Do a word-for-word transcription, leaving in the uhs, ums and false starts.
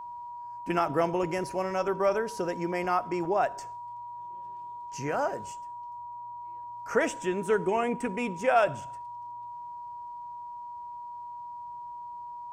Do not grumble against one another, brothers, so that you may not be what? Judged. Christians are going to be judged.